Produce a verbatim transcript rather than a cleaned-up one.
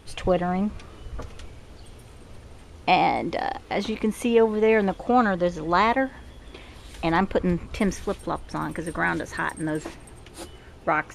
It's twittering. And uh, as you can see over there in the corner, there's a ladder. And I'm putting Tim's flip-flops on because the ground is hot and those rocks